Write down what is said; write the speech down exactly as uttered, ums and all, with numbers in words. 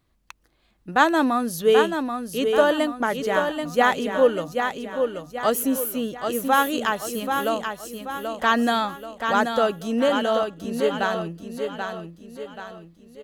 Banamangzwe itoleng paja ja ibolo osisi ivari asien lo kana wato ginelo nzwebanu.